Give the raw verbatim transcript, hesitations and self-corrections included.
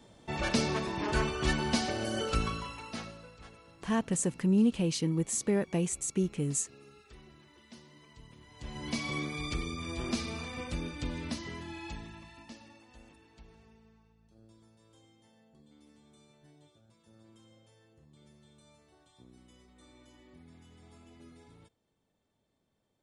Purpose of communication with spirit-based speakers.